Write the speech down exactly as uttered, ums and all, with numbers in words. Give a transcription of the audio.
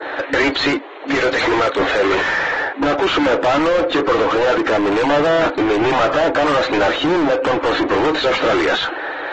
Ρήψη πυροτεχνημάτων θέλει. Να ακούσουμε επάνω και πρωτοχρονιάτικα μηνύματα, μηνύματα κάνοντας την αρχή με τον Πρωθυπουργό της Αυστραλίας.